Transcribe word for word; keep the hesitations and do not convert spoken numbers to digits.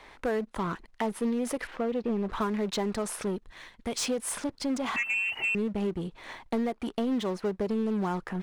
Bird thought, as the music floated in upon her gentle sleep, that she had slipped into heaven, new baby, and that the angels were bidding them welcome.